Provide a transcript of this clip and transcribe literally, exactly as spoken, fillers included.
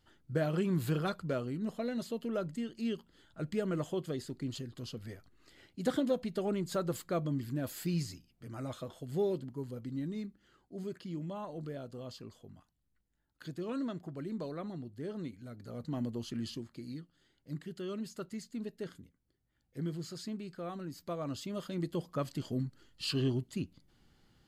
בערים ורק בערים, נוכל לנסות ולהגדיר עיר על פי המלאכות והעיסוקים של תושביה. ייתכן והפתרון נמצא דווקא במבנה הפיזי, במהלך הרחובות, בגובה הבניינים, ובקיומה או בהיעדרה של חומה. הקריטריונים המקובלים בעולם המודרני להגדרת מעמדו של יישוב כעיר, הם קריטריונים סטטיסטיים וטכניים. הם מבוססים בעיקרם על מספר האנשים החיים בתוך קו תיחום שרירותי.